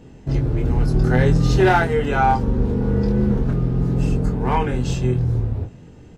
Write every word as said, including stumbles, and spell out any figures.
People be doing some crazy shit out here, y'all. Corona and shit.